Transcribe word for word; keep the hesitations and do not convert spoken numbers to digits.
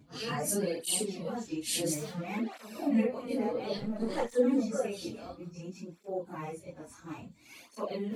孩子去十年，you know, and we have to use it, you know, dating four guys at a time. So